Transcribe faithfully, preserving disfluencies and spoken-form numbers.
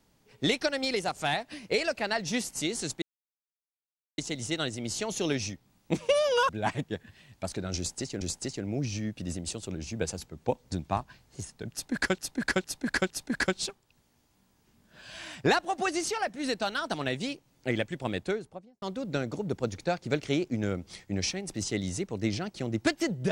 l'économie et les affaires, et le canal Justice, spécialisé dans les émissions sur le jus. Blague. Parce que dans Justice, il y a le Justice, il y a le mot jus, puis des émissions sur le jus, ben ça se peut pas, d'une part. Et c'est un petit peu cochon, petit peu cochon, petit peu cochon, petit peu cochon. La proposition la plus étonnante, à mon avis, et la plus prometteuse, provient sans doute d'un groupe de producteurs qui veulent créer une, une chaîne spécialisée pour des gens qui ont des petites dents.